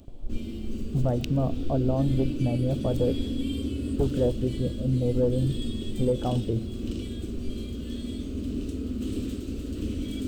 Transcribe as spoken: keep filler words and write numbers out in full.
Weitmer, along with many of others, took refuge in neighboring Clay County.